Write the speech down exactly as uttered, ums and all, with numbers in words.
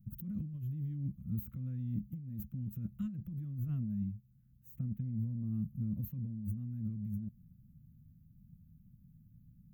który umożliwił z kolei innej spółce, ale powiązanej z tamtymi dwoma osobom znanego biznesu,